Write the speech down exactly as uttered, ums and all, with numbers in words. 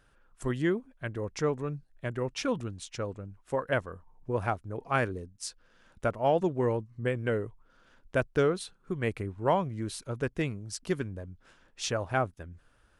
For you and your children and your children's children forever will have no eyelids, that all the world may know that those who make a wrong use of the things given them shall have them.